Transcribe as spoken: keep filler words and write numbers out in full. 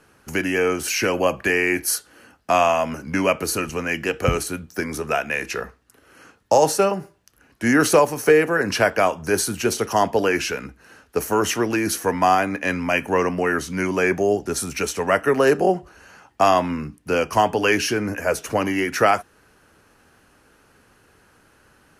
videos, show updates, um, new episodes when they get posted, things of that nature. Also, do yourself a favor and check out This Is Just a Compilation, the first release from mine and Mike Rodemoyer's new label, This Is Just a Record label. Um, the compilation has twenty-eight tracks.